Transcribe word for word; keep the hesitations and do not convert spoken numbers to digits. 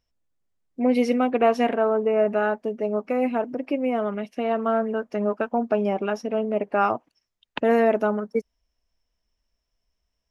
Muchísimas gracias, Raúl. De verdad, te tengo que dejar porque mi mamá me está llamando. Tengo que acompañarla a hacer el mercado. Pero de verdad, muchísimas